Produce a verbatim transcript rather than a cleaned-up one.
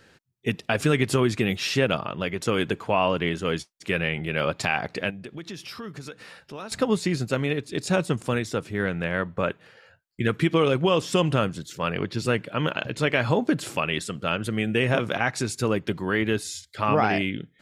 it, I feel like it's always getting shit on. Like it's always, the quality is always getting, you know, attacked, and which is true because the last couple of seasons, I mean, it's it's had some funny stuff here and there, but you know, people are like, well, sometimes it's funny, which is like, I'm. It's like I hope it's funny sometimes. I mean, they have access to like the greatest comedy. Right.